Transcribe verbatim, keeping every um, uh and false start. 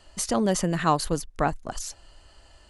The stillness in the house was breathless.